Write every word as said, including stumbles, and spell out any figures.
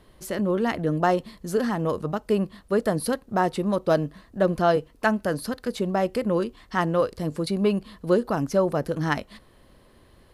sẽ nối lại đường bay giữa Hà Nội và Bắc Kinh với tần suất ba chuyến một tuần, đồng thời tăng tần suất các chuyến bay kết nối Hà Nội, Thành phố Hồ Chí Minh với Quảng Châu và Thượng Hải.